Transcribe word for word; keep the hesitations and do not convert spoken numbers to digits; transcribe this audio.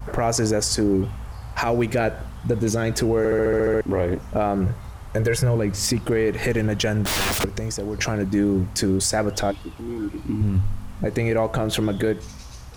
process as to how we got the design to work. Right. Um, and there's no like secret hidden agenda or things that we're trying to do to sabotage the community. Mm-hmm. I think it all comes from a good